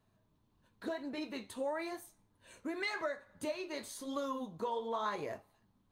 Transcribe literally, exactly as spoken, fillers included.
couldn't be victorious? Remember, David slew Goliath.